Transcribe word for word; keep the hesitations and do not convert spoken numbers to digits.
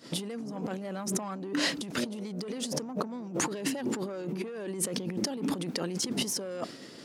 du lait, vous en parliez à l'instant, hein, du, du prix du litre de lait, justement, comment on pourrait faire pour euh, que les agriculteurs, les producteurs laitiers puissent euh,